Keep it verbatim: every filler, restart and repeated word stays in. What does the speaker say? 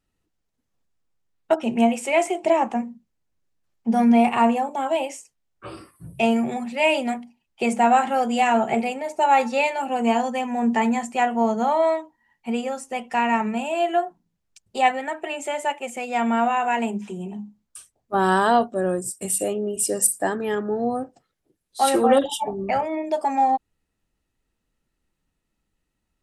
Ok, mira, la historia se trata donde había una vez en un reino que estaba rodeado, el reino estaba lleno, rodeado de montañas de algodón, ríos de caramelo, y había una princesa que se llamaba Valentina. Wow, pero es- ese inicio está, mi amor, Obvio, chulo, porque chulo. es un mundo como